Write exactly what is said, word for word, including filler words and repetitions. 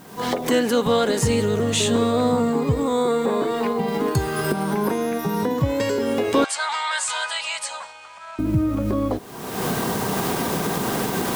دل دوباره زیر و رو شد با تمام سادگی تو.